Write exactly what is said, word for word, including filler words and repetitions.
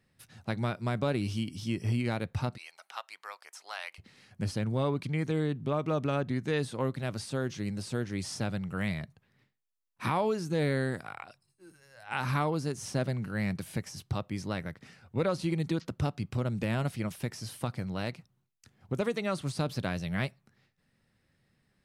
Like my, my buddy, he, he, he got a puppy and the puppy broke its leg. And they're saying, well, we can either blah, blah, blah, do this, or we can have a surgery, and the surgery is seven grand. How is there, uh, how is it seven grand to fix his puppy's leg? Like, what else are you going to do with the puppy? Put him down if you don't fix his fucking leg? With everything else, we're subsidizing, right?